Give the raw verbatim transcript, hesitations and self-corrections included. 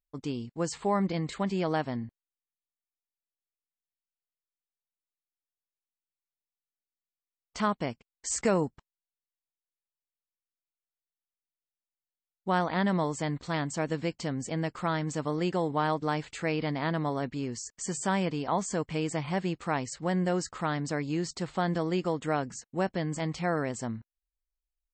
D was formed in twenty eleven. Topic: Scope. While animals and plants are the victims in the crimes of illegal wildlife trade and animal abuse, society also pays a heavy price when those crimes are used to fund illegal drugs, weapons and terrorism.